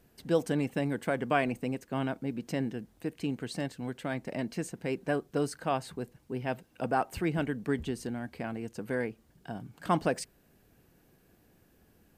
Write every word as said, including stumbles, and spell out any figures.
built anything or tried to buy anything, it's gone up maybe ten to fifteen percent, and we're trying to anticipate th those costs. With we have about three hundred bridges in our county. It's a very um, complex